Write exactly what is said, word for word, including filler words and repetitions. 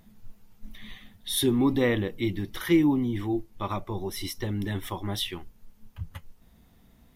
Ce modèle est de très haut niveau par rapport aux systèmes d'information.